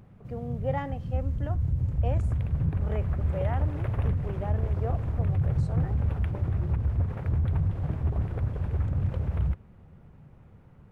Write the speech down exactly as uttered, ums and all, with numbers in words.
que un gran ejemplo es recuperarme y cuidarme yo como persona.